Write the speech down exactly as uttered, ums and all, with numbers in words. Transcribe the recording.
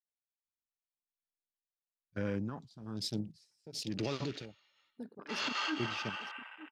Heu, non, ça ça ça c'est les droits d'auteur. D'accord. Est-ce que tu C'est différent. est-ce que tu